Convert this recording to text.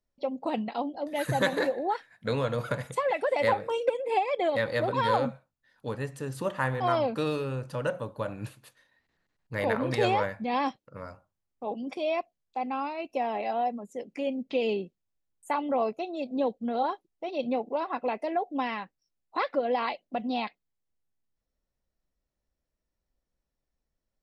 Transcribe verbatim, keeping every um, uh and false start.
trong quần ông ông ra sân ông nhủ á. Đúng rồi, đúng rồi. Sao lại có thể thông em minh đến thế được, em em đúng vẫn nhớ. không? Ủa thế, thế suốt hai mươi năm Ừ, cứ cho đất vào quần, ngày nào cũng khủng đi ra khiếp ngoài. nha, Vâng. khủng khiếp. Ta nói trời ơi, một sự kiên trì, xong rồi cái nhịn nhục nữa, cái nhịn nhục đó, hoặc là cái lúc mà khóa cửa lại bật nhạc.